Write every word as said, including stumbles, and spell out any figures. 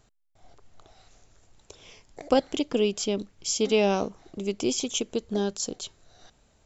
под прикрытием сериал две тысячи пятнадцать